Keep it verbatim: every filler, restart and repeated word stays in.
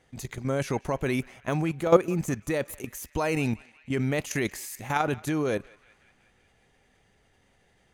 into commercial property, and we go into depth explaining your metrics, how to do it,